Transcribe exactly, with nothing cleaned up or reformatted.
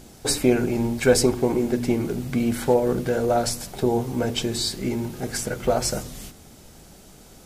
Atmosphere in dressing room in the team before the last two matches in Ekstraklasa.